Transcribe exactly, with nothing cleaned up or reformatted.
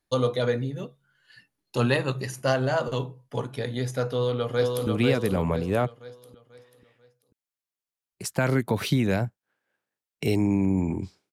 todo lo que ha venido. Toledo, que está al lado, porque allí está todo lo resto. La historia de la humanidad está recogida en